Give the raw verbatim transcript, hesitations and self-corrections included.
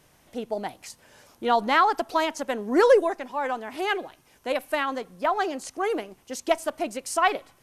people makes. You know, now that the plants have been really working hard on their handling, they have found that yelling and screaming just gets the pigs excited.